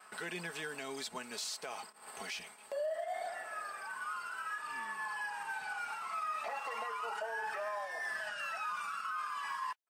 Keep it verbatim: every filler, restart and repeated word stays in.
A good interviewer knows when to stop pushing.